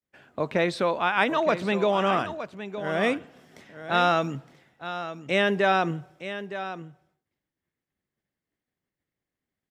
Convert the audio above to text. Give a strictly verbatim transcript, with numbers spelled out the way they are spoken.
Okay, so I, I know okay, what's been so going I, on. I know what's been going all right? on. All right. Um, um, and um, and um.